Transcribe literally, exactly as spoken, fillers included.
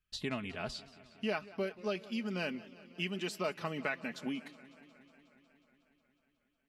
So you don't need us. Yeah, but like even then, even just the coming back next week.